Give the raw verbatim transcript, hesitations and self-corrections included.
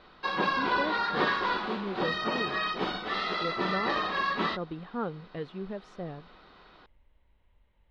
He may go free. If not, he shall be hung as you have said.